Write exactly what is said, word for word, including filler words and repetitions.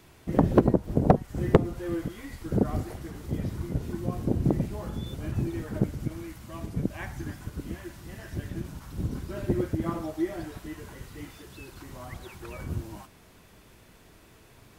They were used for crossing because it was too, too long and too short. Eventually they were having so many problems with accidents at the inter intersections, especially with the automobile industry, that they changed it to the too long, too short, and too long.